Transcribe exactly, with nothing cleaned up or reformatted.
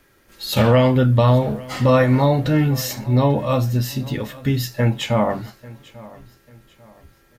Surrounded by mountains, known as the City of Peace and Charm.